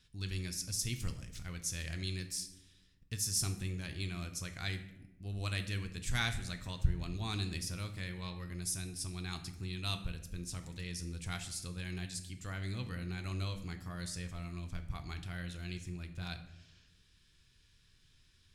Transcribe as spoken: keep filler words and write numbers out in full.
living a, a safer life, I would say. I mean, it's it's just something that, you know, it's like I, well, what I did with the trash was I called three one one and they said, okay, well, we're going to send someone out to clean it up, but it's been several days and the trash is still there and I just keep driving over it and I don't know if my car is safe. I don't know if I pop my tires or anything like that.